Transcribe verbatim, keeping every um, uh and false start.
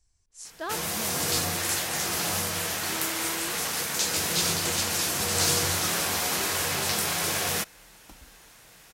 Stop him!